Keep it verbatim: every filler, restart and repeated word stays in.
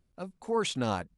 Of course not.